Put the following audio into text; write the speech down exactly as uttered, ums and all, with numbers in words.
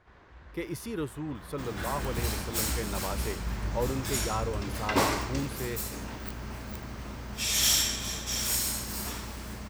کہ اسی رسول صلی اللہ علیہ وسلم کے نواسے اور ان کے یار و انصار کے خون سے